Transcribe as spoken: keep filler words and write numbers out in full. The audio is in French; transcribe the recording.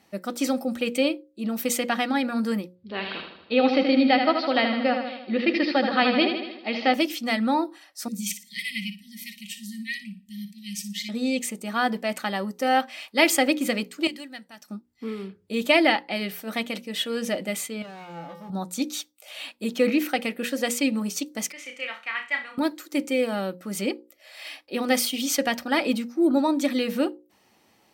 Quand ils ont complété, ils l'ont fait séparément et me l'ont donné. D'accord. Et on s'était mis d'accord sur la longueur. Le fait que ce soit drivé, elle savait que finalement, son disque, elle avait peur de faire quelque chose de mal par rapport à son chéri, et cetera, de ne pas être à la hauteur. Là, elle savait qu'ils avaient tous les deux le même patron. Mmh. Et qu'elle, elle ferait quelque chose d'assez euh, romantique et que lui ferait quelque chose d'assez humoristique parce que c'était leur caractère. Mais au moins, tout était euh, posé. Et on a suivi ce patron-là. Et du coup, au moment de dire les vœux,